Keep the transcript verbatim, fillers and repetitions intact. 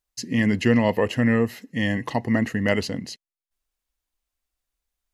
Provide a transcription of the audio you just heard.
in the Journal of Alternative and Complementary Medicines.